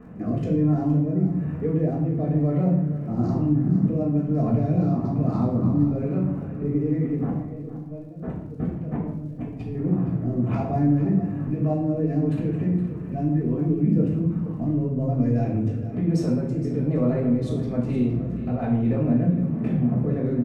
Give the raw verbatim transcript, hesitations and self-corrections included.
अस्ट्रेलियामा आउनु पनि एउटै आफ्नै पार्टीबाट प्रधानमन्त्रीलाई हटाएर आफ्नो आह्वान गरेर थाहा पाएँ मैले नेपालमा यहाँ उस्तो यस्तै राजनीति हो कि जस्तो अनुभव मलाई भइरहेको हुन्छ। प्रिभियस होला चाहिँ बेटर नै होला भन्ने सोचमा चाहिँ अब हामी हिँडौँ होइन। पहिलाको